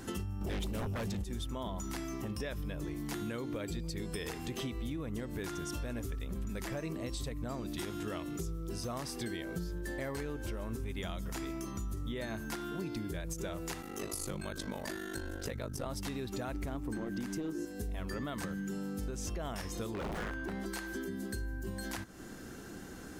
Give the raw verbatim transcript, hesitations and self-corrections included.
There's no budget too small, and definitely no budget too big to keep you and your business benefiting from the cutting-edge technology of drones. Zaw Studios, aerial drone videography. Yeah, we do that stuff, and so much more. Check out zaw studios dot com for more details, and remember, the sky's the limit.